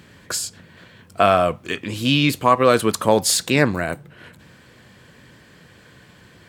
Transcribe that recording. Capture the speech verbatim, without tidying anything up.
Uh, he's popularized what's called scam rap.